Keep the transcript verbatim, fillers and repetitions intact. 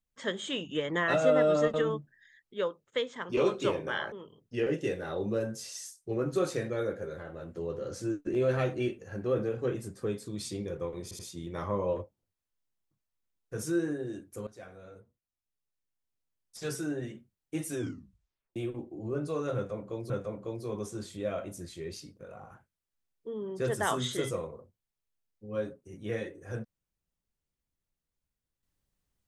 程序员啊，呃、现在不是就有非常多种嘛？有, 啊嗯、有一点啊，我们我们做前端的可能还蛮多的，是因为他一很多人就会一直推出新的东西，然后可是怎么讲呢？就是一直你无论做任何东工作的工作都是需要一直学习的啦。嗯，就只是这种，我也很。